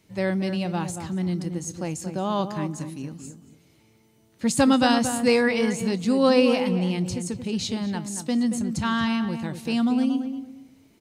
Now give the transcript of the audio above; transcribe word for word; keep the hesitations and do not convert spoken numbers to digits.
There are many of us coming into this place with all kinds of feels. For some of us, there is the joy and the anticipation of spending some time with our family,